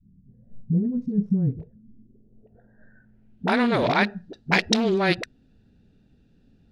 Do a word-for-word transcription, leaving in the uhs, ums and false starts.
And it was just like, I don't know, I, I don't like